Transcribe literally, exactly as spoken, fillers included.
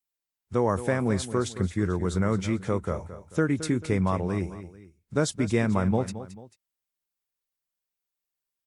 Though our family's first computer was an O G Coco thirty-two K Model E. Thus began my multi